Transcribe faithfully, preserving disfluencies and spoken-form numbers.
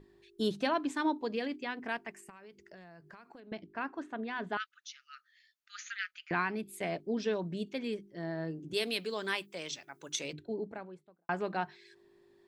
I htjela bi samo podijeliti jedan kratak savjet kako, je, kako sam ja započela postavljati granice užoj obitelji gdje mi je bilo najteže na početku, upravo iz tog razloga